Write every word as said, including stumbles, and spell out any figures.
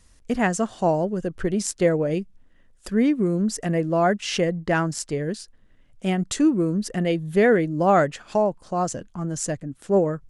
It has a hall with a pretty stairway, three rooms and a large shed downstairs, and two rooms and a very large hall closet on the second floor.